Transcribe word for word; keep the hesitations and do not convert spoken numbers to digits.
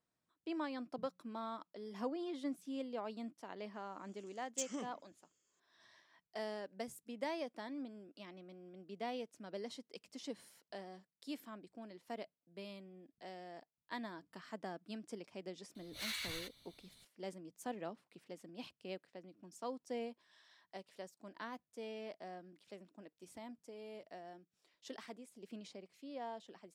بما ينطبق مع الهوية الجنسية اللي عينت عليها عند الولادة كأنثى. أه بس بداية من يعني من من بداية ما بلشت اكتشف أه كيف عم بيكون الفرق بين أه أنا كحدا بيمتلك هيدا الجسم الأنثوي وكيف لازم يتصرف وكيف لازم يحكي وكيف لازم يكون صوتي، أه كيف لازم تكون قعدتي، أه كيف لازم تكون ابتسامتي، أه شو الأحاديث اللي فيني شارك فيها، شو الأحاديث